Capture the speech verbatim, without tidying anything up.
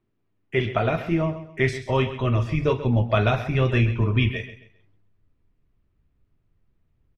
El palacio es hoy conocido como Palacio de Iturbide.